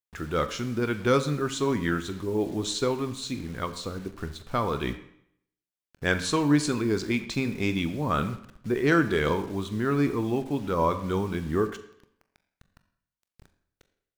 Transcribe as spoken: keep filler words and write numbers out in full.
introduction that a dozen or so years ago was seldom seen outside the Principality. And so recently as eighteen eighty-one, the Airedale was merely a local dog known in Yorkshire